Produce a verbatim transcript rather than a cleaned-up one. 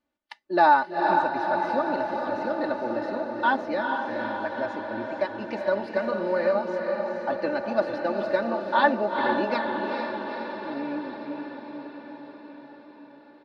La insatisfacción y la frustración de la población hacia, eh, la clase política y que está buscando nuevas alternativas o está buscando algo que le diga